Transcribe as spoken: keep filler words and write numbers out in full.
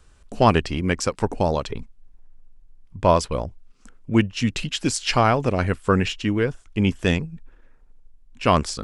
Quantity makes up for quality. Boswell. Would you teach this child that I have furnished you with anything? Johnson.